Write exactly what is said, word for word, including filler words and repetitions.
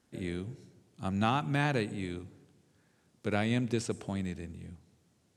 you. I'm not mad at you, but I am disappointed in you.